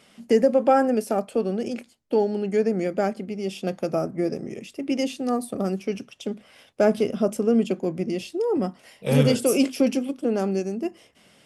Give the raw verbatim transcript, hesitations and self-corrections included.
Dede babaanne mesela torunu ilk doğumunu göremiyor. Belki bir yaşına kadar göremiyor. İşte bir yaşından sonra hani çocuk için belki hatırlamayacak o bir yaşını ama ya da işte o Evet. ilk çocukluk dönemlerinde